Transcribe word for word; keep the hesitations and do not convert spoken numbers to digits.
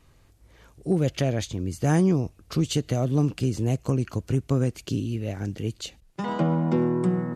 U večerašnjem izdanju čućete odlomke iz nekoliko pripovetki Ive Andrića.